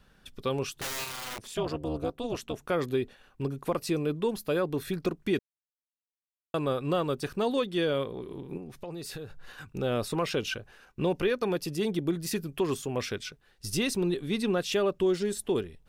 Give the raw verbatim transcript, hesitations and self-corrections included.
потому что все уже было готово, что в каждый многоквартирный дом стоял бы фильтр Петри. Нано, нанотехнология вполне э, сумасшедшая, но при этом эти деньги были действительно тоже сумасшедшие. Здесь мы видим начало той же истории.